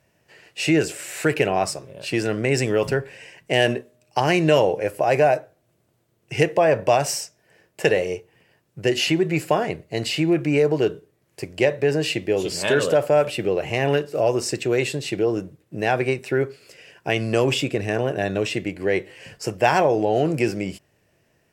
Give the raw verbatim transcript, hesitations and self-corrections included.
She is freaking awesome. Yeah. She's an amazing realtor. And I know if I got hit by a bus today, that she would be fine. And she would be able to, to get business. She'd be able She'd to stir stuff it. up. She'd be able to handle it, all the situations. She'd be able to navigate through. I know she can handle it, and I know she'd be great. So that alone gives me